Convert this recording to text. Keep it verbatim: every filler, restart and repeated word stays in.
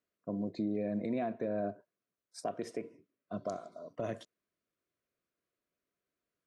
Kemudian ini ada statistik apa bahagia